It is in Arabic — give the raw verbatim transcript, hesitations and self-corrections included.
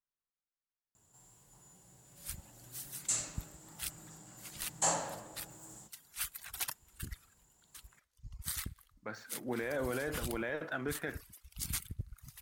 بس ولايات ولايات ولايات امريكا